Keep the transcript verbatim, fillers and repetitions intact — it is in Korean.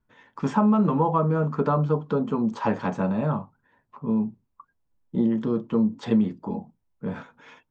그 산만 넘어가면 그 다음서부터는 좀 잘 가잖아요. 그 일도 좀 재미있고.